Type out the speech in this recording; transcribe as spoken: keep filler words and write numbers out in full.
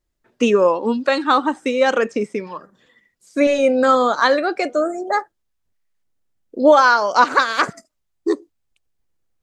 Activo, un penthouse así arrechísimo. Sí, no, algo que tú digas, wow, ajá.